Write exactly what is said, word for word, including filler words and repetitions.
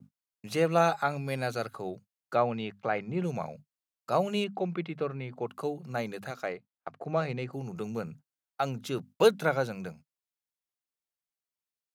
जेब्ला आं मेनेजारखौ गावनि क्लाइन्टनि रुमाव गावनि कम्पिटिटरनि क'टखौ नायनो थाखाय हाबखुमाहैनायखौ नुदोंमोन, आं जोबोद रागा जोंदों।